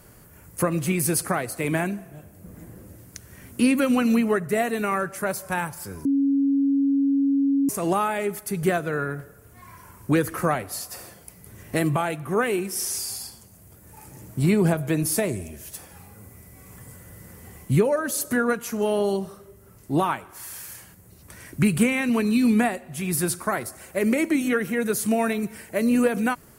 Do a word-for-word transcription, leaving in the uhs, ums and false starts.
from Jesus Christ. Amen? Amen. Even when we were dead in our trespasses, alive together with Christ. And by grace, you have been saved. Your spiritual life began when you met Jesus Christ. And maybe you're here this morning and you have not